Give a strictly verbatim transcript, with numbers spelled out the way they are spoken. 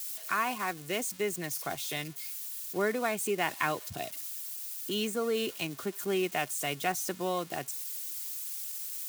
I have this business question. Where do I see that output? Easily and quickly, that's digestible, that's